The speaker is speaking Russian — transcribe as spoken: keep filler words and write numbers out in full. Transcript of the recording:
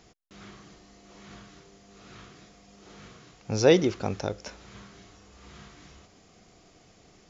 зайди в контакт